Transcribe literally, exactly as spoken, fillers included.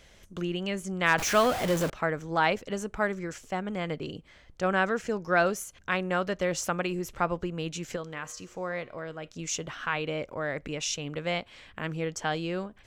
Bleeding is natural. It is a part of life. It is a part of your femininity. Don't ever feel gross. I know that there's somebody who's probably made you feel nasty for it, or like you should hide it or be ashamed of it. And I'm here to tell you,